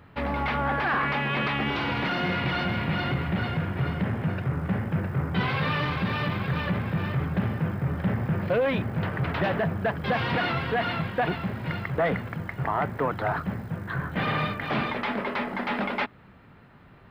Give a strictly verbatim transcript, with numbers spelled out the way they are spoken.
பார்த்தோட்டா